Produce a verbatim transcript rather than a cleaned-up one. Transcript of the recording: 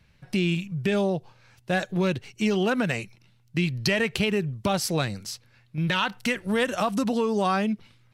the bill that would eliminate the dedicated bus lanes, not get rid of the blue line,